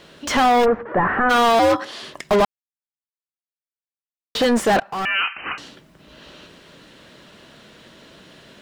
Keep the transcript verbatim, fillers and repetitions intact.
details, the how, a lot of questions that are